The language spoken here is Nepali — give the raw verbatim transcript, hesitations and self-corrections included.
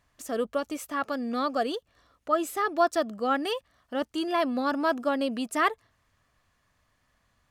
हरू प्रतिस्थापन नगरी पैसा बचत गर्ने र तिनलाई मर्मत गर्ने विचार